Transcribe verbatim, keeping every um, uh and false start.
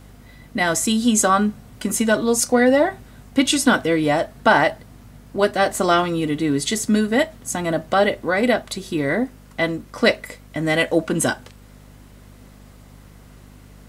Now see, he's on, can see that little square there? Picture's not there yet, but what that's allowing you to do is just move it. So I'm going to butt it right up to here and click, and then it opens up.